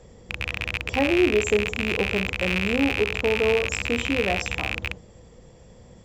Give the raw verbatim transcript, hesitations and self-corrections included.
Kelly recently opened a new Ootoro Sushi Restaurant